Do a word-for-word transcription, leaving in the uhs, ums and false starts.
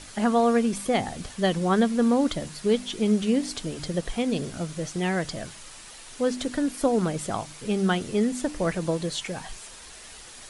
I have already said that one of the motives which induced me to the penning of this narrative was to console myself in my insupportable distress.